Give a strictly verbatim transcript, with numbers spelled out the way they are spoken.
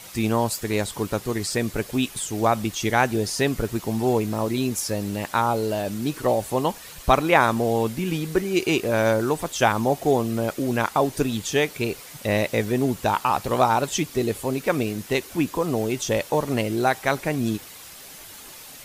i nostri ascoltatori sempre qui su A B C Radio e sempre qui con voi, Maurinsen al microfono. Parliamo di libri e eh, lo facciamo con una autrice che eh, è venuta a trovarci telefonicamente. Qui con noi c'è Ornella Calcagni.